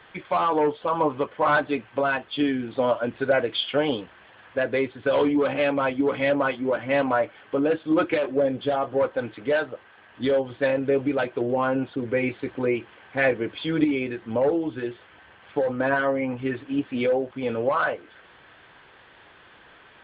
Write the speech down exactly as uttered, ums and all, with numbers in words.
we follow some of the Project Black Jews on to that extreme. That basically say, oh, you a Hamite, you a Hamite, you a Hamite. But let's look at when Jah brought them together. You know what I'm saying? They'll be like the ones who basically had repudiated Moses for marrying his Ethiopian wife.